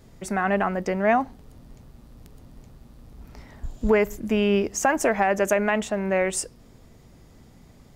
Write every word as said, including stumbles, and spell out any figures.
It's mounted on the D I N rail. With the sensor heads, as I mentioned, there's